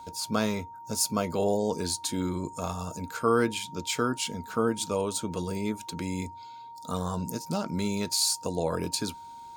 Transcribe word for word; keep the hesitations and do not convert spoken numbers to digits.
It's my that's my goal, is to uh, encourage the church, encourage those who believe to be. Um, it's not me; it's the Lord. It's His